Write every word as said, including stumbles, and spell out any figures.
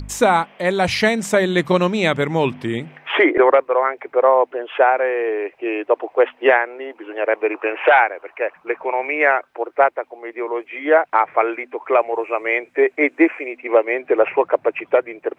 È la scienza e l'economia per molti? Sì, dovrebbero anche però pensare che dopo questi anni bisognerebbe ripensare, perché l'economia portata come ideologia ha fallito clamorosamente e definitivamente la sua capacità di interpretare